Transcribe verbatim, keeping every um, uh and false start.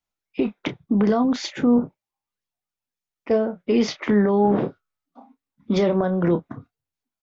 It belongs to the East Low German group.